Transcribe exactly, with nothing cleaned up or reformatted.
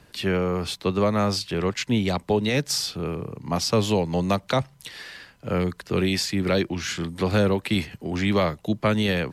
stodvanásťročný Japonec Masazo Nonaka, ktorý si vraj už dlhé roky užíva kúpanie